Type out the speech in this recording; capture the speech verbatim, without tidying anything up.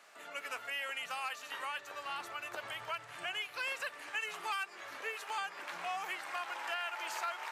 Look at the fear in his eyes as he rides to the last one. It's a big one, and he clears it, and he's won. He's won. Oh, his mum and dad will be so